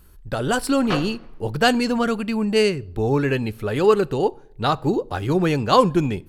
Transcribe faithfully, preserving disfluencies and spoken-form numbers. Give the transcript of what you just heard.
డల్లాస్లోని ఒకదాని మీద మరొకటి ఉండే బోలెడన్ని ఫ్లైఓవర్లతో నాకు అయోమయంగా ఉంటుంది.